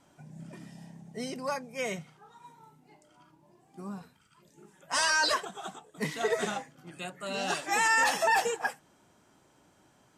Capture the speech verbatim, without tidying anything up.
Ih, dua G. Dua. Alah. Kita